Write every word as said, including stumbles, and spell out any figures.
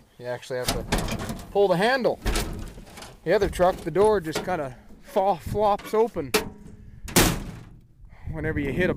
You actually have to pull the handle. The other truck, the door just kind of flops open whenever you hit a